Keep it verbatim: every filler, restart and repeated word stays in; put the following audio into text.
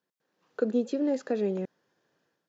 Когнитивное искажение